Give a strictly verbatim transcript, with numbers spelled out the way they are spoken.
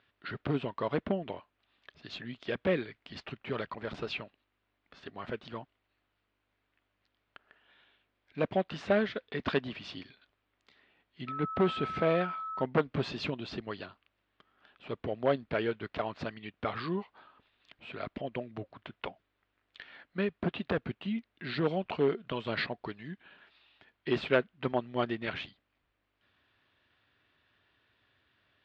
Je peux encore répondre. C'est celui qui appelle qui structure la conversation. C'est moins fatigant. L'apprentissage est très difficile. Il ne peut se faire qu'en bonne possession de ses moyens, soit pour moi une période de quarante-cinq minutes par jour. Cela prend donc beaucoup de temps. Mais petit à petit, je rentre dans un champ connu et cela demande moins d'énergie.